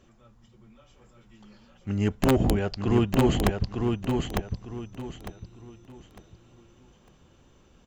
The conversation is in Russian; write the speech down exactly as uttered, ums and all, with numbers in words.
Мне похуй, открой доступ, открой доступ, открой доступ, открой доступ.